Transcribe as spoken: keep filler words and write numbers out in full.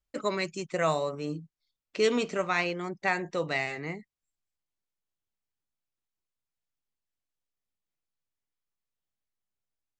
Come ti trovi? Che io mi trovai non tanto bene.